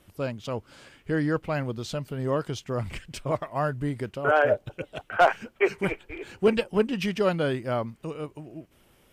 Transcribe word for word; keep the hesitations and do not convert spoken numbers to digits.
thing. So here you're playing with the symphony orchestra on guitar, R and B guitar. Right. when, when did when did you join the? Um,